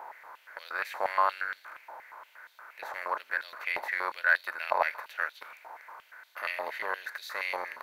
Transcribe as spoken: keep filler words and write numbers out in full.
Well, this one, this one would have been okay too, but I did not like the turkey. And here is the same